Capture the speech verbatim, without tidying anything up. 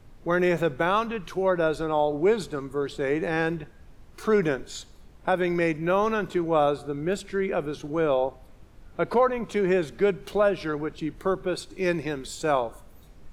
wherein he hath abounded toward us in all wisdom, verse eight, and prudence, having made known unto us the mystery of his will, according to his good pleasure which he purposed in himself,